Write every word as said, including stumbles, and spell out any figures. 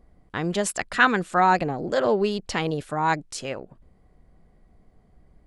I'm just a common frog and a little wee tiny frog, too.